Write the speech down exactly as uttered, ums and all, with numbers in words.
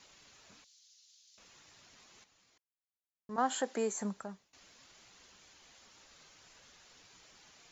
маша песенка